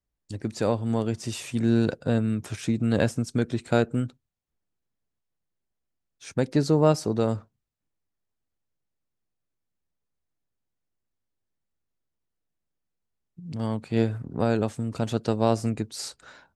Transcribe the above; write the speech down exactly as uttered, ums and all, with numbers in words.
Da gibt's ja auch immer richtig viel ähm, verschiedene Essensmöglichkeiten. Schmeckt dir sowas oder? Ah, okay, weil auf dem Cannstatter Vasen gibt's